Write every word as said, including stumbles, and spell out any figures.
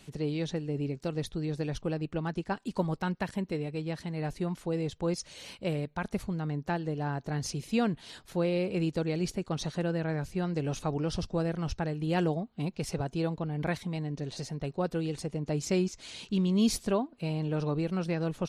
entre ellos el de director de estudios de la Escuela Diplomática, y como tanta gente de aquella generación fue después eh, parte fundamental de la transición. Fue editorialista y consejero de redacción de los fabulosos cuadernos para el diálogo, eh, que se batieron con el régimen entre el sesenta y cuatro y el setenta y seis, y ministro en los gobiernos de Adolfo